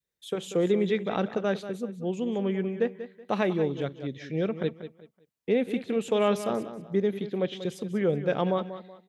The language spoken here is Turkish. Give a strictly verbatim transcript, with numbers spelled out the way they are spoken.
söz söylemeyecek ve arkadaşlarınızın bozulmama yönünde daha iyi olacak diye düşünüyorum. Hani benim fikrimi sorarsan, benim fikrim açıkçası bu yönde ama